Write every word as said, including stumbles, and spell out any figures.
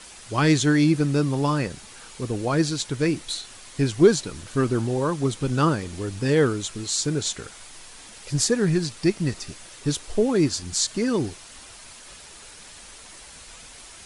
wiser even than the lion, or the wisest of apes. His wisdom, furthermore, was benign where theirs was sinister. Consider his dignity, his poise and skill.